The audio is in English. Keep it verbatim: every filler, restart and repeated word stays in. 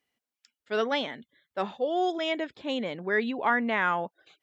for the land. The whole land of Canaan, where you are now,